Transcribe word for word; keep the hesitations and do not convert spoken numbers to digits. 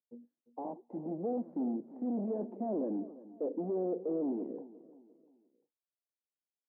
After divorcing Sylvia Callan a year earlier.